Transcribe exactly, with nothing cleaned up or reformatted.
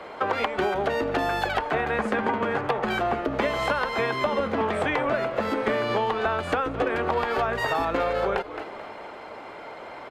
En ese momento piensa que todo es posible, que con la sangre nueva está la fuerza.